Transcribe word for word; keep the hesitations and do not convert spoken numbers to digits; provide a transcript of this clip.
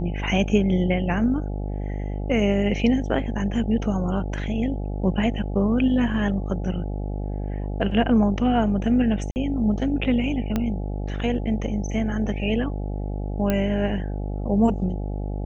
في حياتي العامة. آه، في ناس بقى كانت عندها بيوت وعمارات، تخيل، وبعتها كلها على المخدرات. لا، الموضوع مدمر نفسيا ومدمر للعيلة كمان. تخيل انت انسان عندك عيلة و... ومدمن.